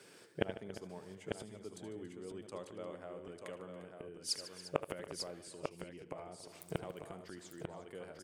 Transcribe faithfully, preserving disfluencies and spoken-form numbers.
And I think it's the more interesting of the two. We really talked about how the government is affected by these social media bots and how the country Sri Lanka has